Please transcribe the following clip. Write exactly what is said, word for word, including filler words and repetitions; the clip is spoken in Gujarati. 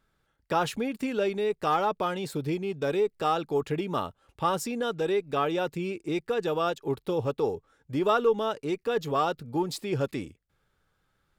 કાશ્મીરથી લઈને કાળા પાણી સુધીની દરેક કાલ કોઠડીમાં ફાંસીના દરેક ગાળિયાથી એક જ અવાજ ઊઠતો હતો, દિવાલોમાં એક જ વાત ગૂંજતી હતી.